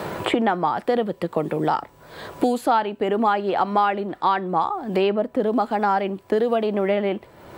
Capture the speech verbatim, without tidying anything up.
சின்னம்மா தெரிவித்துக் கொண்டுள்ளார். பூசாரி பெருமாயி அம்மாளின் ஆன்மா தேவர் திருமகனாரின் திருவடி நிழலில்